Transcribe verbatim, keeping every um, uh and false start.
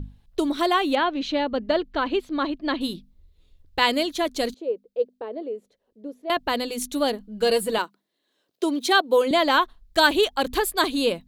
तुम्हाला या विषयाबद्दल काहीच माहीत नाही. पॅनेलच्या चर्चेत एक पॅनलिस्ट दुसऱ्या पॅनलिस्टवर गरजला, "तुमच्या बोलण्याला काही अर्थच नाहीये!"